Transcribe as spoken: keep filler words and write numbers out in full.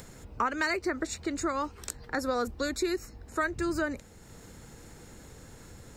automatic temperature control, as well as Bluetooth, front dual zone